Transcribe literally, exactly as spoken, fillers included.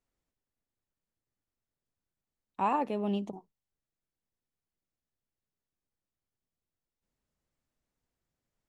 Ah, qué bonito.